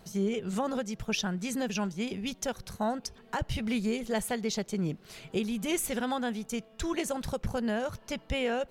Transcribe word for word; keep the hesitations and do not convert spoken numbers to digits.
vendredi prochain, dix-neuf janvier, huit heures trente, à Publier, la salle des Châtaigniers. Et l'idée, c'est vraiment d'inviter tous les entrepreneurs, T P E,